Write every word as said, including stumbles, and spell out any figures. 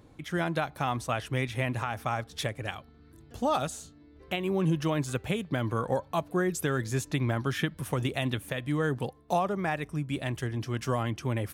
Patreon.com slash magehandhighfive to check it out. Plus, anyone who joins as a paid member or upgrades their existing membership before the end of February will automatically be entered into a drawing to win a